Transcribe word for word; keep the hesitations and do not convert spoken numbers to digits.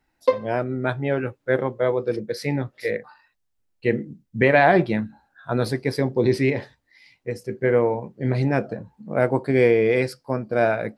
O sea, me dan más miedo los perros bravos de los vecinos que, que ver a alguien, a no ser que sea un policía. Este, pero imagínate, algo que es contra,